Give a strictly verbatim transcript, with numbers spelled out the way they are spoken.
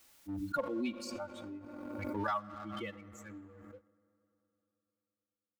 a couple weeks actually, like around the beginning of February.